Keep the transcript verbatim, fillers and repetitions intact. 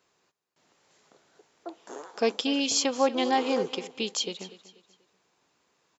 какие сегодня новинки в питере